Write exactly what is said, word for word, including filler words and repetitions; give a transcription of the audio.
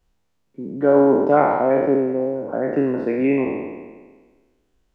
الجو بتاع حياة ال- حياة المساجين.